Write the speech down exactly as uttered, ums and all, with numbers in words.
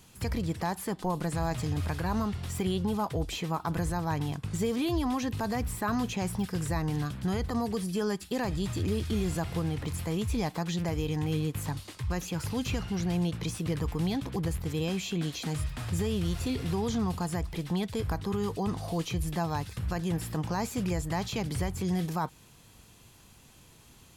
аккредитация по образовательным программам среднего общего образования. Заявление может подать сам участник экзамена, но это могут сделать и родители или законные представители, а также доверенные лица. Во всех случаях нужно иметь при себе документ, удостоверяющий личность. Заявитель должен указать предметы, которые он хочет сдавать. В одиннадцатом классе для сдачи обязательны два